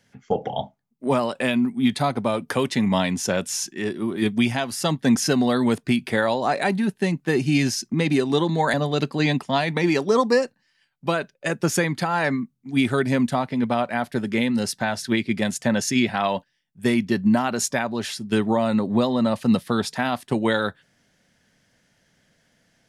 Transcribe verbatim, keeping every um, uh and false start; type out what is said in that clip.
football. Well, and you talk about coaching mindsets. It, it, we have something similar with Pete Carroll. I, I do think that he's maybe a little more analytically inclined, maybe a little bit. But at the same time, we heard him talking about after the game this past week against Tennessee, how they did not establish the run well enough in the first half to where